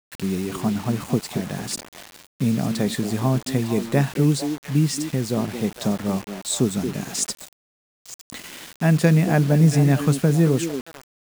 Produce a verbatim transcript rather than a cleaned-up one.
روی خانه‌های خود کرده است. این آتش‌سوزی‌ها طی ده روز بیست هزار هکتار را سوزانده است. انتونی البنیزی نخست وزیر